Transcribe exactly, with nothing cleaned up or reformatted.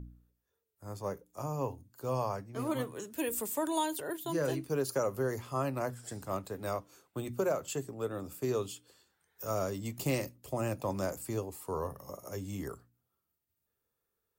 I was like, oh, God. You what, it, put it for fertilizer or something? Yeah, you put it's got a very high nitrogen content. Now, when you put out chicken litter in the fields, uh, you can't plant on that field for a, a year.